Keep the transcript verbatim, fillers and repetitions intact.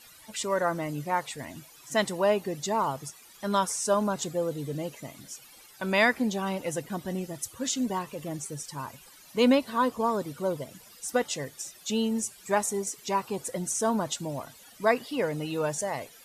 offshored our manufacturing, sent away good jobs, and lost so much ability to make things. American Giant is a company that's pushing back against this tide. They make high-quality clothing, sweatshirts, jeans, dresses, jackets, and so much more, right here in the U S A.